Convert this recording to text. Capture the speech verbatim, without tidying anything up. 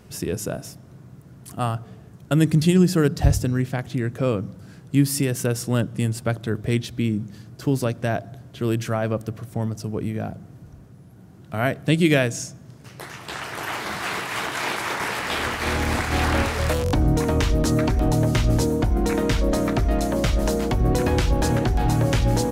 C S S. Uh, and then continually sort of test and refactor your code. Use C S S lint, the inspector, page speed, tools like that to really drive up the performance of what you got. All right, thank you guys.